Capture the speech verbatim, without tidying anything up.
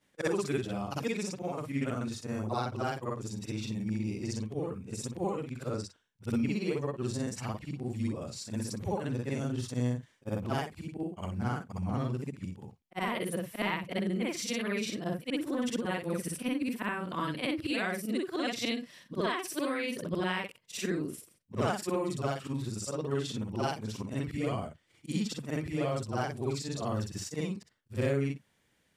It was a good job. I think it's important for you to understand why black representation in media is important. It's important because the media represents how people view us, and it's important that they understand that black people are not a monolithic people. That is a fact, and the next generation of influential black voices can be found on N P R's new collection, Black Stories, Black Truth. Black Stories, Black Truth is a celebration of blackness from N P R. Each of N P R's black voices are as distinct, varied,